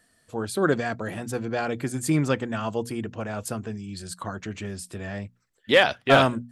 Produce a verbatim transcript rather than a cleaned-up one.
we're sort of apprehensive about it because it seems like a novelty to put out something that uses cartridges today. Yeah, yeah. Um,